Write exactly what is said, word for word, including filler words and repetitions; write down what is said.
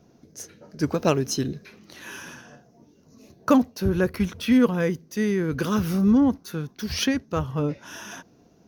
De quoi parle-t-il? Quand, heu, la culture a été, heu, gravement t touchée par, heu